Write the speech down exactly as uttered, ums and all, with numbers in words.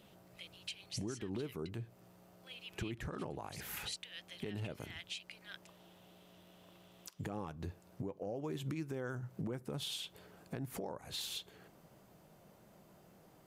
Then he changed the We're subject. delivered Lady to eternal life in heaven. That, she could not... God will always be there with us and for us.